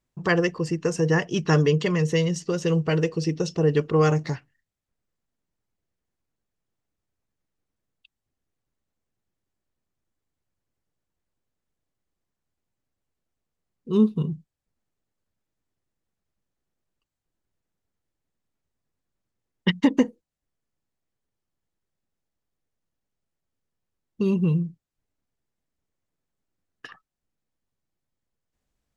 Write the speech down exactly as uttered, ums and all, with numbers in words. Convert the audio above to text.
un par de cositas allá y también que me enseñes tú a hacer un par de cositas para yo probar acá. Ujú. Ujú.